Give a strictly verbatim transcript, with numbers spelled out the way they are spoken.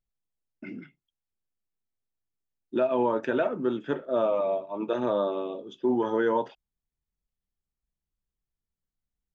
لا، هو كلاعب الفرقة عندها أسلوب وهوية واضحة.